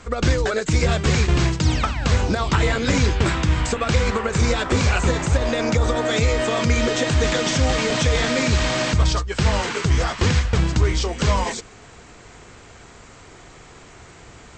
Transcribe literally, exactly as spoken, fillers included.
A bill and a T I P. Now I am lean, so I gave her a Z I P. I said send them girls over here for me, Majestic and Shorty and J and me. Flash up your phone, the V I P, raise your class.